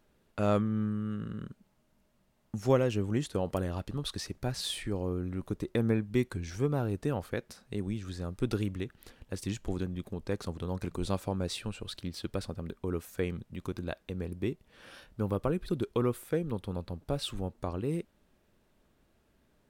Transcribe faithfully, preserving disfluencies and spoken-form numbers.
Euh, voilà, je voulais juste en parler rapidement parce que c'est pas sur euh, le côté M L B que je veux m'arrêter en fait. Et oui, je vous ai un peu dribblé. Là, c'était juste pour vous donner du contexte en vous donnant quelques informations sur ce qu'il se passe en termes de Hall of Fame du côté de la M L B. Mais on va parler plutôt de Hall of Fame dont on n'entend pas souvent parler.